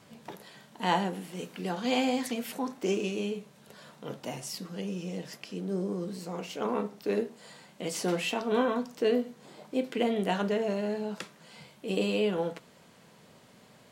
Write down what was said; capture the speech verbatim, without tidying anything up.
Avec leur air effronté, ont un sourire qui nous enchante. Elles sont charmantes et pleines d'ardeur, et on